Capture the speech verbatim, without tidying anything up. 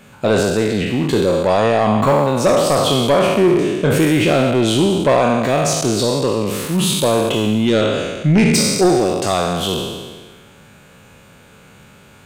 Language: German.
weil es tatsächlich gute dabei. Am kommenden Samstag zum Beispiel empfehle ich einen Besuch bei einem ganz besonderen Fußballturnier mit Overtime.